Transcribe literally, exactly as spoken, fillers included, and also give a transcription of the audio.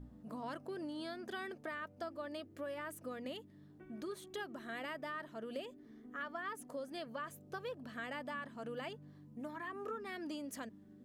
घरको नियन्त्रण प्राप्त गर्ने प्रयास गर्ने दुष्ट भाँडादारहरूले आवास खोज्ने वास्तविक भाँडादारहरूलाई नराम्रो नाम दिन्छन्।